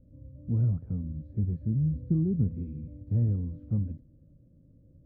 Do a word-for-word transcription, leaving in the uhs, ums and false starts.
Welcome, citizens, to Liberty, Tales from the